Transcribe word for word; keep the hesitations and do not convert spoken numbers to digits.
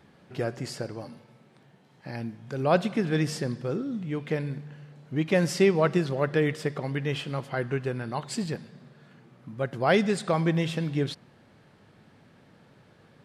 Jnati Sarvam. And the logic is very simple. You can, we can say what is water? It's a combination of hydrogen and oxygen. But why this combination gives